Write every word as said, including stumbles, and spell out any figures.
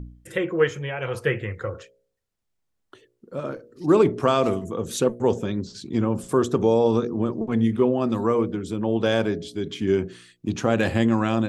takeaways from the Idaho State game, Coach? Uh, really proud of of several things. You know, first of all, when, when you go on the road, there's an old adage that you you try to hang around